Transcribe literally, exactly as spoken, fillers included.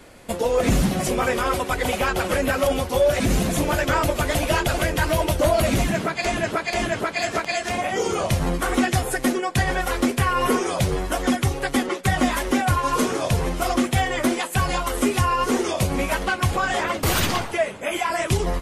Motores, súmale mambo pa' que mi gata prenda los motores. Súmale mambo pa' que mi gata prenda los motores. Pa' que le, pa' que le, pa' que le, pa' que le dé duro. Mami, ya yo sé que tú no te me vas a quitar duro. Lo que me gusta es que tú te dejas llevar duro. Todos los weekends ella sale a vacilar duro. Mi gata no puede janguear porque ella le gusta.